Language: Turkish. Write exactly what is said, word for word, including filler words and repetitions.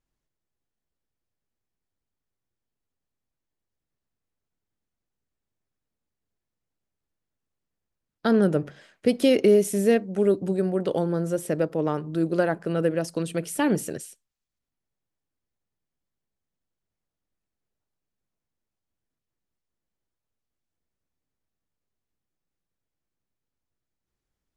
Anladım. Peki e, size bur- bugün burada olmanıza sebep olan duygular hakkında da biraz konuşmak ister misiniz?